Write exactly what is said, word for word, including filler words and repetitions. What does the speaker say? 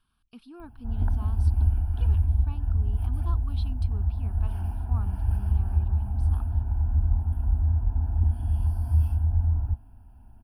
If your opinion is asked, give it frankly and without wishing to appear better informed than the narrator himself.